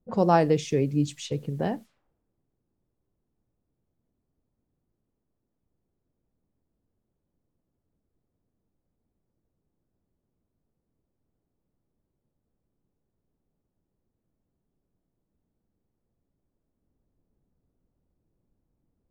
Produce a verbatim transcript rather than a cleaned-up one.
kolaylaşıyor ilginç bir şekilde.